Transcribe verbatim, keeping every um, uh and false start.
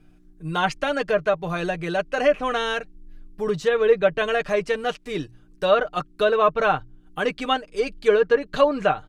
नाश्ता न करता पोहायला गेलात तर हेच होणार. पुढच्या वेळी गटांगळ्या खायच्या नसतील तर अक्कल वापरा आणि किमान एक केळं तरी खाऊन जा.